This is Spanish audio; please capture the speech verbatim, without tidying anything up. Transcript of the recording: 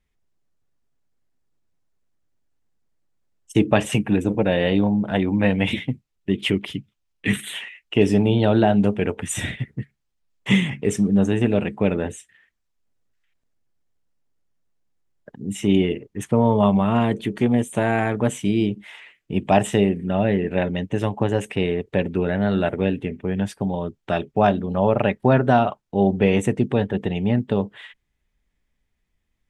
Sí, parce, incluso por ahí hay un, hay un meme de Chucky, que es un niño hablando, pero pues, es, no sé si lo recuerdas. Sí, es como mamá, Chucky me está algo así. Y parce, no, y realmente son cosas que perduran a lo largo del tiempo y uno es como tal cual, uno recuerda o ve ese tipo de entretenimiento